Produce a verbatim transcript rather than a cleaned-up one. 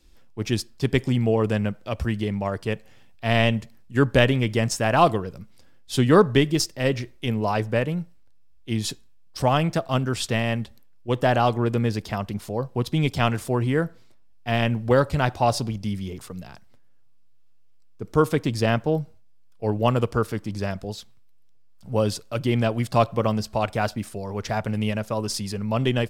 which is typically more than a, a pregame market, and you're betting against that algorithm. So your biggest edge in live betting is trying to understand what that algorithm is accounting for, what's being accounted for here, and where can I possibly deviate from that. The perfect example, or one of the perfect examples, was a game that we've talked about on this podcast before, which happened in the N F L this season, a Monday Night